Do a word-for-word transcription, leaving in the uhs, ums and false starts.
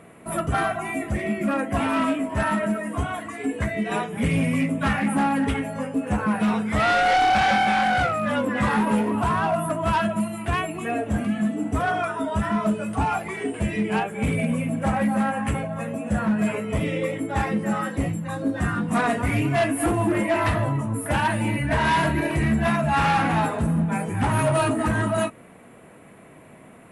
Naghihintay sa lipunan. Nauhaw sa pagkain. Naghihintay sa lipunan. Naghihintay sa lipunan. Halina't sumayaw sa ilalim ng araw.